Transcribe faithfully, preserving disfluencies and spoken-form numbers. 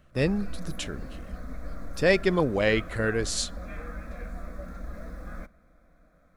Then to the turnkey. "Take him away, Curtis."